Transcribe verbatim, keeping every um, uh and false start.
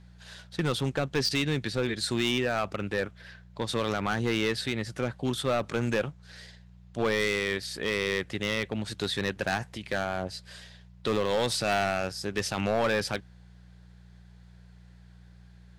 Sí, no, es un campesino y empieza a vivir su vida, a aprender cosas sobre la magia y eso, y en ese transcurso de aprender, pues eh, tiene como situaciones drásticas, dolorosas, desamores,